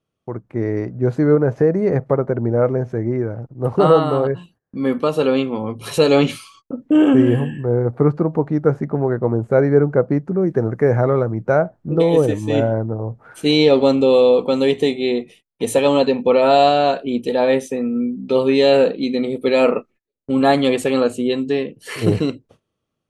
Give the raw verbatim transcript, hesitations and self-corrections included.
porque yo si veo una serie es para terminarla enseguida, no, no Ah, es, me pasa lo mismo, me pasa lo mismo. sí, es un- me frustra un poquito así como que comenzar y ver un capítulo y tener que dejarlo a la mitad, Sí, no, sí, sí. hermano, Sí, o cuando, cuando viste que, que sacan una temporada y te la ves en dos días y tenés que esperar un año a que saquen la siguiente.